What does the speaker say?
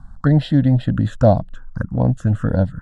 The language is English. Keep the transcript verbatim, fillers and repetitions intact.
Spring shooting should be stopped at once and forever.